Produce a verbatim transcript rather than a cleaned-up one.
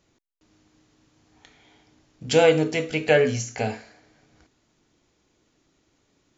джой ну ты приколистка